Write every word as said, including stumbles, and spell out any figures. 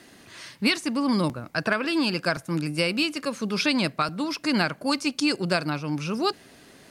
Версий было много. Отравление лекарством для диабетиков, удушение подушкой, наркотики, удар ножом в живот.